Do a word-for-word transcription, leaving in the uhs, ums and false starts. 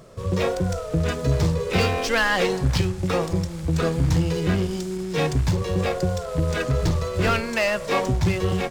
Trying to go, go near. You're never will.